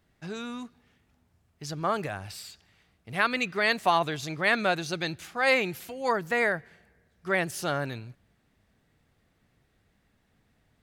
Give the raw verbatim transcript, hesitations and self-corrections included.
Who is among us? And how many grandfathers and grandmothers have been praying for their grandson and